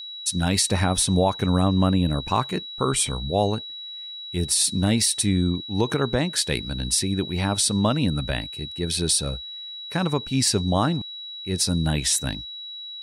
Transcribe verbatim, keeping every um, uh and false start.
It's nice to have some walking around money in our pocket, purse, or wallet. It's nice to look at our bank statement and see that we have some money in the bank. It gives us a kind of a peace of mind. It's a nice thing.